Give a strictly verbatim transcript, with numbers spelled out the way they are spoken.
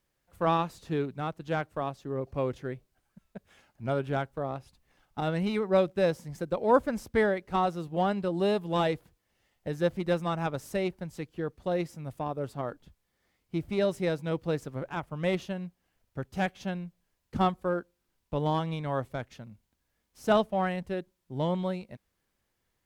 Frost, who, not the Jack Frost who wrote poetry, another Jack Frost, um, and he wrote this. He said, the orphan spirit causes one to live life as if he does not have a safe and secure place in the Father's heart. He feels he has no place of affirmation, protection, comfort, belonging, or affection. Self-oriented, lonely, and